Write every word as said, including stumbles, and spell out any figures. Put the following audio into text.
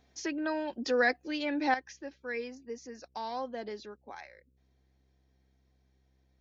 signal directly impacts the phrase "this is all that is required".